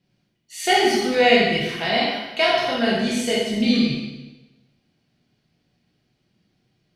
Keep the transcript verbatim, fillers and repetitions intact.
seize ruelle des Frères, quatre-vingt-dix-sept mille.